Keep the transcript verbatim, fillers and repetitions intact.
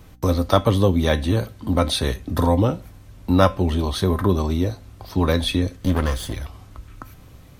Les etapes del viatge van ser Roma, Nàpols i la seva rodalia, Florència i Venècia.